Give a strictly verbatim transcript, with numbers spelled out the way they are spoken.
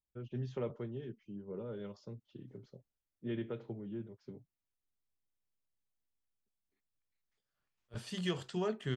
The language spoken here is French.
Je l'ai mis sur la poignée et puis voilà, elle est enceinte qui est comme ça. Et elle est pas trop mouillée, donc c'est bon. Figure-toi que